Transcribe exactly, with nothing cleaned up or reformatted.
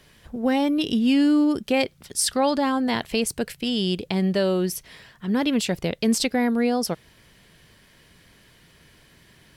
When you get scroll down that Facebook feed and those, I'm not even sure if they're Instagram reels or